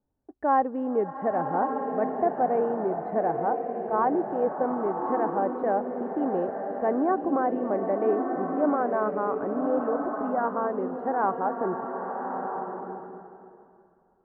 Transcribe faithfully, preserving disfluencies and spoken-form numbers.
कार्वी निर्झरः, वट्टपरै निर्झरः, कालिकेसम् निर्झरः च इतीमे कन्याकुमारीमण्डले विद्यमानाः अन्ये लोकप्रियाः निर्झराः सन्ति।